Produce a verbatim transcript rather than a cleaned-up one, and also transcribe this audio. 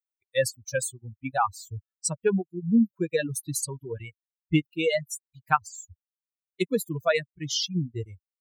è successo con Picasso, sappiamo comunque che è lo stesso autore perché è Picasso, e questo lo fai a prescindere